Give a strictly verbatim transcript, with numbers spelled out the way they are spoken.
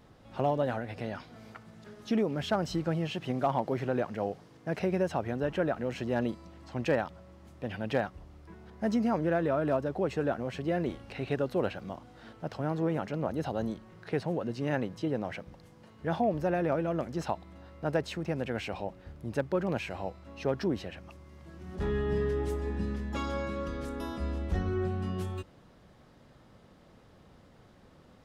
Hello， 大家好，我是 K K 呀。距离我们上期更新视频刚好过去了两周，那 K K 的草坪在这两周时间里，从这样变成了这样。那今天我们就来聊一聊，在过去的两周时间里 ，K K 都做了什么。那同样作为养殖暖季草的你，可以从我的经验里借鉴到什么？然后我们再来聊一聊冷季草。那在秋天的这个时候，你在播种的时候需要注意些什么？